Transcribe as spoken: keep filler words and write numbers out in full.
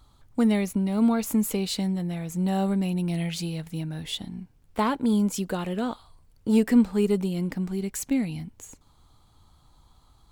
When there is no more sensation, then there is no remaining energy of the emotion. That means you got it all. You completed the incomplete experience.